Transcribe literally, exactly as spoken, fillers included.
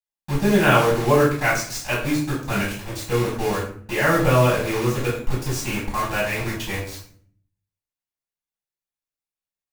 Within an hour, the water casks, at least replenished, were stowed aboard. The Arabella and the Elizabeth put to sea upon that angry chase.